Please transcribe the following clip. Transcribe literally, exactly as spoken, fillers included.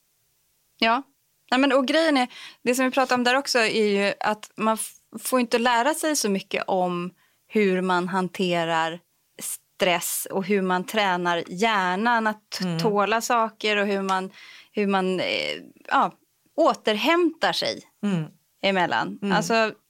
Ja, Nej, men, och grejen är, det som vi pratar om där också är ju att man f- får inte lära sig så mycket om hur man hanterar stress och hur man tränar hjärnan att mm. tåla saker och hur man, hur man eh, ja, återhämtar sig mm. emellan. Mm. Alltså,